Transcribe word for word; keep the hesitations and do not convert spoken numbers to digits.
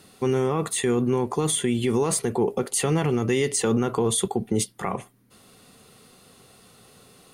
Кожною акцією одного класу її власнику, акціонеру, надається однакова сукупність прав.